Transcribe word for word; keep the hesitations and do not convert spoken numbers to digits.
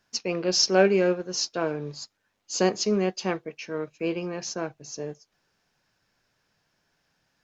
his fingers slowly over the stones, sensing their temperature and feeling their surfaces.